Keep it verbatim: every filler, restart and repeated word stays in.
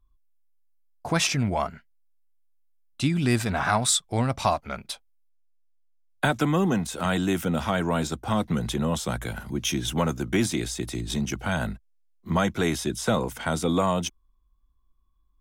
Question one. Do you live in a house or an apartment? At the moment, I live in a high-rise apartment in Osaka, which is one of the busiest cities in Japan. My place itself has a large